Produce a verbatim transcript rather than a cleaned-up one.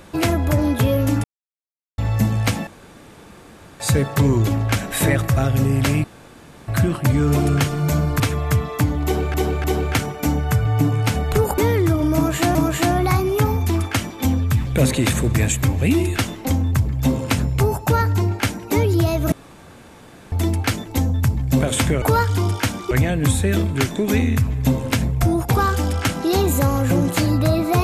C'est pour faire parler les curieux. Pour que l'on mange, mange l'agneau. Parce qu'il faut bien se nourrir. Pourquoi le lièvre? Parce que quoi? Rien ne sert de courir. Pourquoi les anges ont-ils des ailes?